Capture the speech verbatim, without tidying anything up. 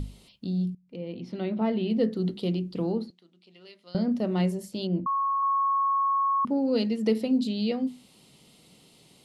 E, eh, isso não invalida tudo que ele trouxe, tudo que ele levanta, mas assim, eles defendiam